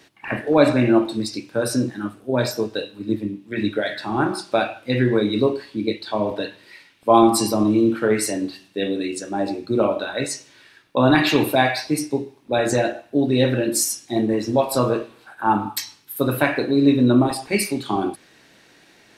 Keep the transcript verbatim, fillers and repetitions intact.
have always been an optimistic person, and I've always thought that we live in really great times, but everywhere you look, you get told that violence is on the increase and there were these amazing good old days. Well, in actual fact, this book lays out all the evidence, and there's lots of it, um, for the fact that we live in the most peaceful times.